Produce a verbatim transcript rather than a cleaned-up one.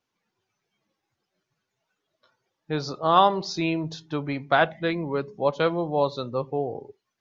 His arm seemed to be battling with whatever was in the hole.